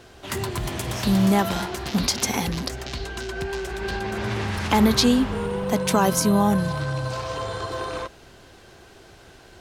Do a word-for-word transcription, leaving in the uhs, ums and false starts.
he never wanted to end. Energy that drives you on.